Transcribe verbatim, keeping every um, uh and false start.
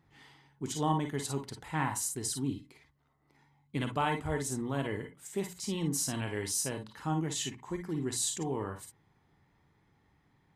which lawmakers hope to pass this week. In a bipartisan letter, fifteen senators said Congress should quickly restore